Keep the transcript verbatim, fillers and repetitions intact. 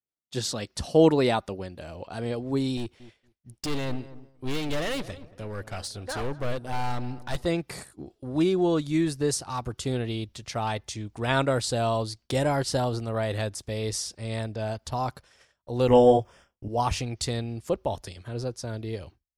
just like totally out the window. I mean, we didn't we didn't get anything that we're accustomed to, but um, I think we will use this opportunity to try to ground ourselves, get ourselves in the right headspace, and uh, talk a little Washington football team. How does that sound to you?